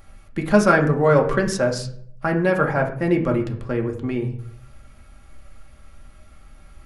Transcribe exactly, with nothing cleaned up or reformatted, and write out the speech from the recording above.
Because I am the royal princess, I never have anybody to play with me.